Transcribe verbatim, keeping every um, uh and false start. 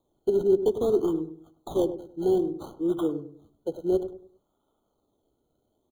It is located in Kedmon region of North